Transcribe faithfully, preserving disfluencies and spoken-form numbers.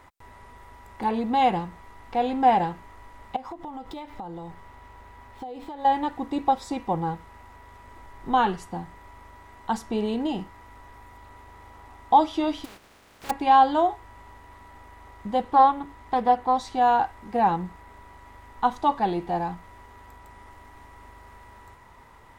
Καλημέρα, καλημέρα. Έχω πονοκέφαλο. Θα ήθελα ένα κουτί παυσίπονα. Μάλιστα. Ασπιρίνη? Όχι, όχι. Κάτι άλλο? Ντεπών πεντακόσια γκραμ. Αυτό καλύτερα.